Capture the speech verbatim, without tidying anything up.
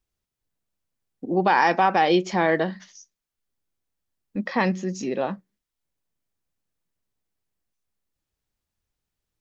五百、八百、一千儿的，你看自己了。